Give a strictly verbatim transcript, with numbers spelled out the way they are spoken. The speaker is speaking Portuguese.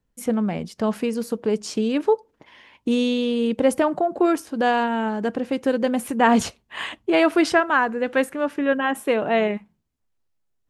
ensino médio. Então, eu fiz o supletivo e prestei um concurso da, da prefeitura da minha cidade. E aí eu fui chamada depois que meu filho nasceu. É.